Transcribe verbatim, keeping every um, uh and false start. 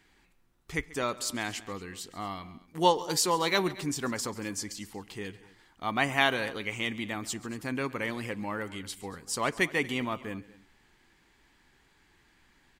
picked up Smash Brothers. Um, well, so like I would consider myself an N sixty-four kid. Um, I had a like a hand-me-down Super Nintendo, but I only had Mario games for it. So I picked that game up in